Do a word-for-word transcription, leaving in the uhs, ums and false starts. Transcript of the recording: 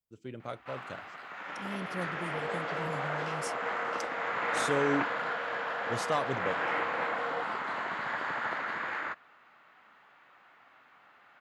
the Freedom Park podcast. I'm thrilled to be here. Thank you for having us. So we'll start with the book.